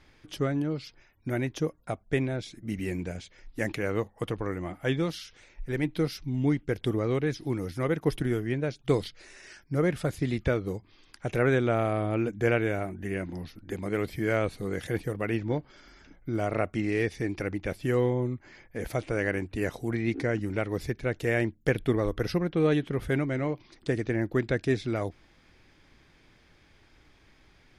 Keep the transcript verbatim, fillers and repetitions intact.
Ocho años no han hecho apenas viviendas y han creado otro problema. Hay dos elementos muy perturbadores. Uno es no haber construido viviendas. Dos, no haber facilitado a través de la, del área, diríamos, de modelo ciudad o de gerencia de urbanismo, la rapidez en tramitación, eh, falta de garantía jurídica y un largo etcétera que ha perturbado. Pero sobre todo hay otro fenómeno que hay que tener en cuenta, que es la